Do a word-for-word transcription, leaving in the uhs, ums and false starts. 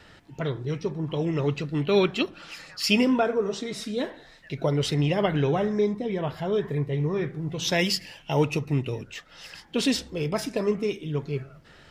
perdón, de ocho punto uno a ocho punto ocho, sin embargo no se decía que cuando se miraba globalmente había bajado de treinta y nueve punto seis a ocho punto ocho. Entonces, eh, básicamente lo que